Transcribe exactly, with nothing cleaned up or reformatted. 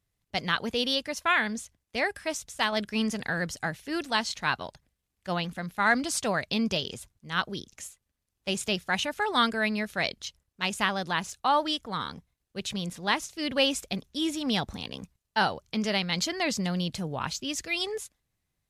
But not with eighty acres Farms. Their crisp salad greens and herbs are food less traveled, going from farm to store in days, not weeks. They stay fresher for longer in your fridge. My salad lasts all week long, which means less food waste and easy meal planning. Oh, and did I mention there's no need to wash these greens?